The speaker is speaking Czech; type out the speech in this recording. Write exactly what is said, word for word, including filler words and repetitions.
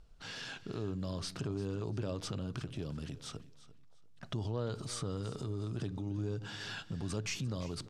nástroje obrácené proti Americe. Tohle se reguluje nebo začíná ve